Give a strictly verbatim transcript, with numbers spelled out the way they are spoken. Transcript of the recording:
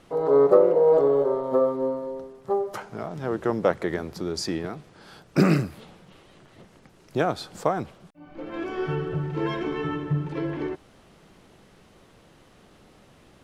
Yeah, here we come back again to the C. Yeah? Yes, fine.